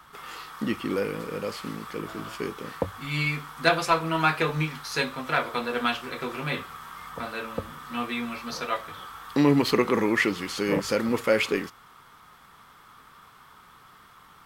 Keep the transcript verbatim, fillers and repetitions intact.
E aquilo era, era assim, aquela coisa feita. E dava-se algum nome àquele milho que se encontrava, quando era mais aquele vermelho? Quando era um, não havia umas maçarocas? Umas maçarocas roxas, isso, isso era uma festa. Isso.